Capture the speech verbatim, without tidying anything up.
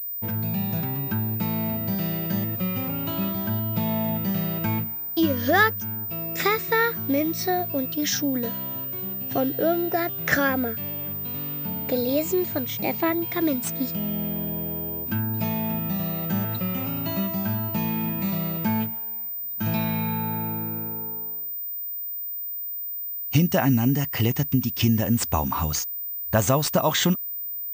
Ihr hört Pfeffer, Minze und die Schule von Irmgard Kramer. Gelesen von Stefan Kaminski. Hintereinander kletterten die Kinder ins Baumhaus. Da sauste auch schon